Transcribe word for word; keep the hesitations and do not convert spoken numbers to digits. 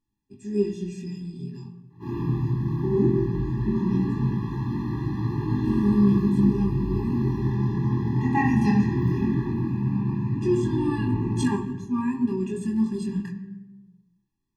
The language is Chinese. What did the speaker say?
这也是悬疑了。他大概讲什么的？就是角度突然的，我就真的很喜欢看。